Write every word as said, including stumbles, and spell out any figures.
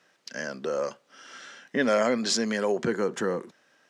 And, uh, you know, I can just see me an old pickup truck.